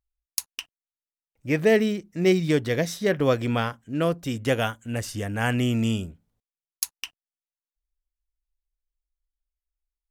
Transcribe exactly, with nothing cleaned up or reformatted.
Githeri nĩ irio njega cia andũ agima no ti njega na ciana nini.